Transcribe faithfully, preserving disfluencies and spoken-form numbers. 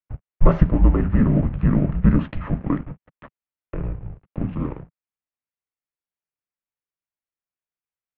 Ma secondo me il vero, il vero, il vero schifo è quello. Eh, cosa...